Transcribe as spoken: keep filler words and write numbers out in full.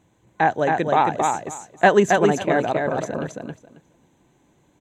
at like at, goodbyes. Like, goodbyes. At least at when least I care when about I care a person. About a person.